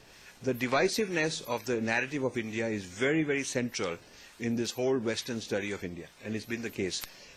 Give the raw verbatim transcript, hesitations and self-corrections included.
The divisiveness of the narrative of India is very, very central in this whole Western study of India, and it's been the case.